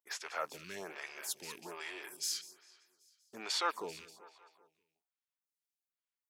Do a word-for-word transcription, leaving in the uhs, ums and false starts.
of how demanding this sport really is. In the circle,